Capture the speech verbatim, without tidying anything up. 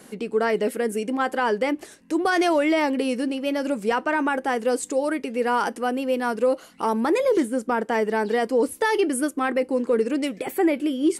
City ಕೂಡ ಇದೆ friends. ಇದು ಮಾತ್ರ ಅಲ್ಲದೆ ತುಂಬಾನೇ ಒಳ್ಳೆ ಅಂಗಡಿ ಇದು. ನೀವೇನಾದರೂ ವ್ಯಾಪಾರ ಮಾಡ್ತಾ ಇದ್ದೀರಾ, ಸ್ಟೋರ್ ಇಟ್ಟಿದ್ದೀರಾ, ಅಥವಾ ನೀವೇನಾದರೂ ಮನೇಲಿ ಬಿಸ್ನೆಸ್ ಮಾಡ್ತಾ ಇದ್ದೀರಾ ಅಂದರೆ ಅಥವಾ ಹೊಸದಾಗಿ ಬಿಸ್ನೆಸ್ ಮಾಡಬೇಕು ಅಂದ್ಕೊಂಡಿದ್ರು, ನೀವು ಡೆಫಿನೆಟ್ಲಿ ಈ